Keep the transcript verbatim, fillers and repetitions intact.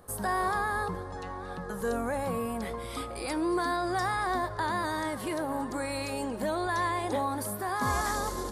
Stop the rain in my life. You bring the light. Wanna stop